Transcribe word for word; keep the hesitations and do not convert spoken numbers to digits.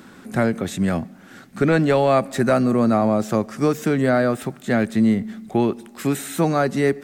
할 것이며 그는 여호와 앞 제단으로 나와서 그것을 위하여 속죄할지니 곧 그 수송아지의